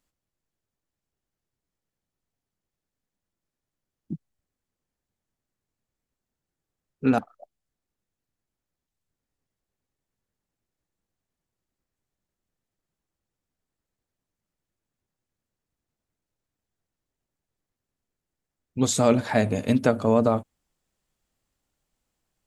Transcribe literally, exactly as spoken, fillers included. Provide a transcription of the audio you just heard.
لا. بص هقول لك حاجة، انت كوضعك